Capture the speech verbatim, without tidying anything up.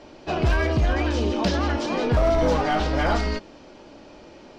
Four, half and half.